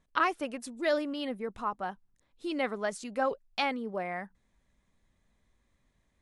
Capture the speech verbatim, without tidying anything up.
I think it's really mean of your papa. He never lets you go anywhere.